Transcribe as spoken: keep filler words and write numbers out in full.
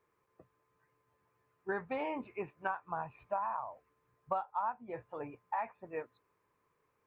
Revenge is not my style, but obviously accidents